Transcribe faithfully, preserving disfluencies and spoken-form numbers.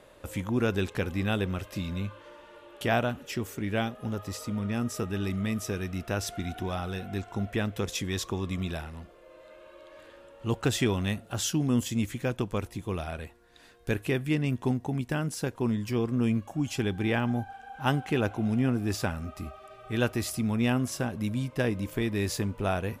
La figura del cardinale Martini, Chiara ci offrirà una testimonianza dell'immensa eredità spirituale del compianto arcivescovo di Milano. L'occasione assume un significato particolare, perché avviene in concomitanza con il giorno in cui celebriamo anche la comunione dei santi e la testimonianza di vita e di fede esemplare